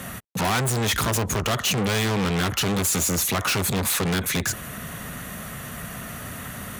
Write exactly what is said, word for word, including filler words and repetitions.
wahnsinnig krasser Production Value. Man merkt schon, dass das das Flaggschiff noch von Netflix